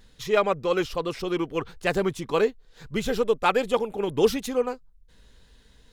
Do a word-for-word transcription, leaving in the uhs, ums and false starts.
সে আমার দলের সদস্যদের উপর চেঁচামেচি করে, বিশেষত তাদের যখন কোনও দোষই ছিল না।